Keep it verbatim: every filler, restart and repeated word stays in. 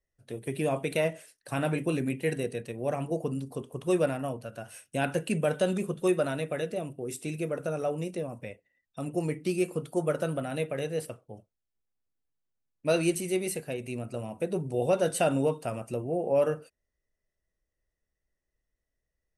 सकते हो, क्योंकि वहां पे क्या है, खाना बिल्कुल लिमिटेड देते थे वो, और हमको खुद खुद खुद को ही बनाना होता था। यहाँ तक कि बर्तन भी खुद को ही बनाने पड़े थे हमको, स्टील के बर्तन अलाउ नहीं थे वहां पे, हमको मिट्टी के खुद को बर्तन बनाने पड़े थे सबको। मतलब ये चीजें भी सिखाई थी, मतलब वहां पे तो बहुत अच्छा अनुभव था मतलब वो। और